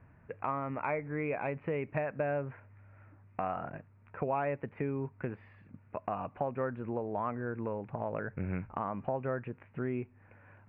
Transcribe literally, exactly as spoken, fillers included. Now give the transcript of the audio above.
Um, I agree. I'd say Pat Bev, uh, Kawhi at the two, because uh, Paul George is a little longer, a little taller. Mm-hmm. Um, Paul George at the three.